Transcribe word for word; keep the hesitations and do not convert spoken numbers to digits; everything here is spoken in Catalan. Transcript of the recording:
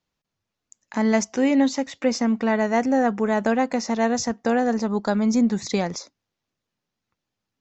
En l'estudi no s'expressa amb claredat la depuradora que serà receptora dels abocaments industrials.